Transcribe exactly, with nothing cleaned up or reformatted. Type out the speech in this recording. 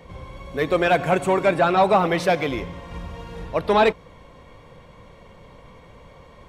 नहीं तो मेरा घर छोड़कर जाना होगा हमेशा के लिए। और तुम्हारे